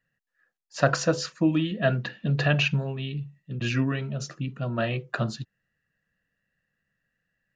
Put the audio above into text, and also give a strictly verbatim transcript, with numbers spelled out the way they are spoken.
Successfully and intentionally enduring a sleeper may constitute